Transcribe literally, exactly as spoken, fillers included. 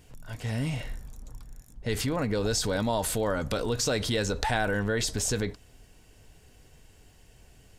Okay. Hey, if you want to go this way, I'm all for it, but it looks like he has a pattern, very specific.